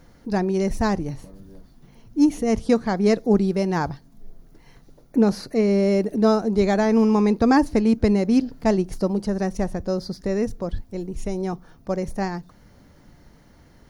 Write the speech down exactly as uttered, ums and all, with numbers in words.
Ramírez Arias y Sergio Javier Uribe Nava. Nos eh, no, llegará en un momento más Felipe Neville Calixto. Muchas gracias a todos ustedes por el diseño, por esta